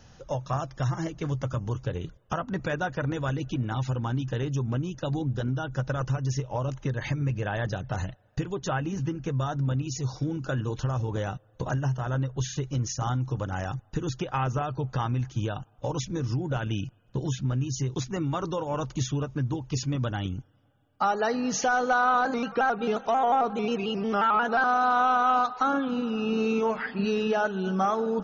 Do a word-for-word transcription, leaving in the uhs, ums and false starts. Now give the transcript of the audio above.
औकात कहाँ है कि वो तकब्बुर करे और अपने पैदा करने वाले की नाफरमानी करे, जो मनी का वो गंदा कतरा था जिसे औरत के रहम में गिराया जाता है, फिर वो चालीस दिन के बाद मनी से खून का लोथड़ा हो गया तो अल्लाह ताला ने उससे इंसान को बनाया, फिर उसके आज़ा को कामिल किया और उसमें रूह डाली, तो उस मनी से उसने मर्द और औरत की सूरत में दो किस्में बनाई। अलैसा ज़ालिका बिक़ादिरिन अला अन युह्यियल मौत,